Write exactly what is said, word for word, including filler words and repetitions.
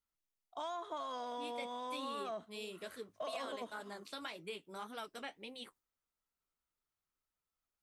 โอ้โหที่จะจีบนี่ก็คือโอ้เปรี้ยวเลยตอนโหนั้นสมัยเด็กเนาะเราก็แบบไม่มี